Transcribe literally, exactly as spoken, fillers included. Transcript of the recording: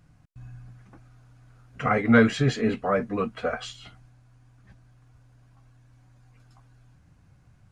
Diagnosis is by blood tests.